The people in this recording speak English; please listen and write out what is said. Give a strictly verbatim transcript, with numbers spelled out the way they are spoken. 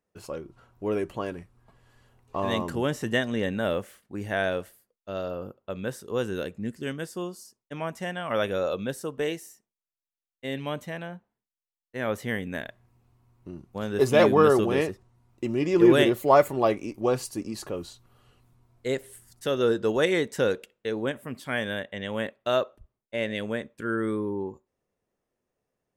It's like, what are they planning? Um, and then coincidentally enough, we have uh, a missile. What is it, like nuclear missiles in Montana, or like a, a missile base in Montana? Yeah, I was hearing that. Mm. One of the is that where it went bases. Immediately? It went, did it fly from like west to east coast? If so, the the way it took, it went from China and it went up and it went through.